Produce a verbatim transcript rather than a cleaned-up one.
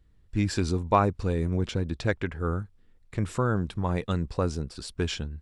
Pieces of byplay in which I detected her confirmed my unpleasant suspicion.